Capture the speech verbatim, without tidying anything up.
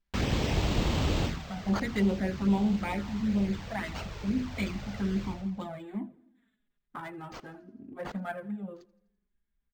Ah, com certeza, eu quero tomar um baita de um banho de praia. Tem tempo que eu não tomo banho. Ai, nossa, vai ser maravilhoso.